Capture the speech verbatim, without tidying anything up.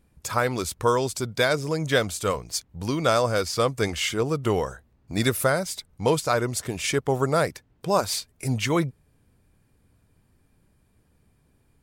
Timeless pearls to dazzling gemstones, Blue Nile has something she'll adore. Need it fast? Most items can ship overnight. Plus, enjoy